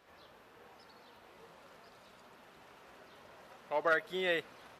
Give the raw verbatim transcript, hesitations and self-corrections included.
Olha o barquinho aí.